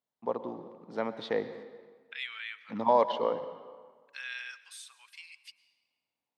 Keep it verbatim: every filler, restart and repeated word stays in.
برضو زي ما انت شايف. ايوه ايوه فاهم. انهار شويه. آه بص هو في في